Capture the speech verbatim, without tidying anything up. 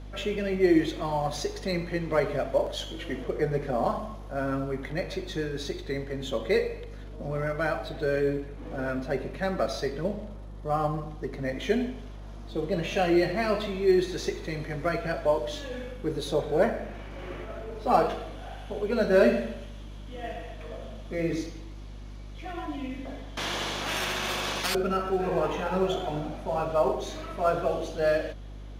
Actually going to use our sixteen pin breakout box, which we put in the car. Um, we've connected to the sixteen pin socket, and we're about to do um, take a CAN bus signal from the connection. So we're going to show you how to use the sixteen pin breakout box with the software. So what we're going to do is open up all of our channels on five volts. five volts there.